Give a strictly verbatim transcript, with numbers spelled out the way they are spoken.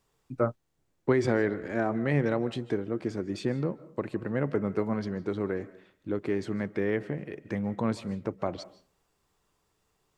Da. Pues a ver, a mí me genera mucho interés lo que estás diciendo, porque primero pues no tengo conocimiento sobre lo que es un E T F, eh, tengo un conocimiento parcial